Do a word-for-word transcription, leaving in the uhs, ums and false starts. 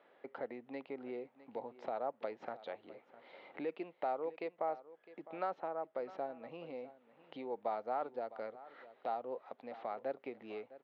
खरीदने के लिए बहुत सारा पैसा चाहिए, लेकिन तारों के पास इतना सारा पैसा नहीं है कि वो बाजार जाकर तारों अपने फादर के लिए